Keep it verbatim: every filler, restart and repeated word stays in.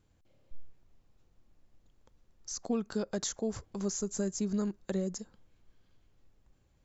сколько очков в ассоциативном ряде